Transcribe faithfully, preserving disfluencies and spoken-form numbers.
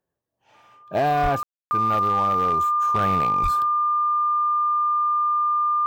Ah, another one of those trainings.